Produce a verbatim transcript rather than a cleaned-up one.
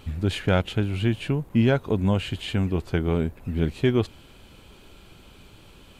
doświadczać w życiu i jak odnosić się do tego wielkiego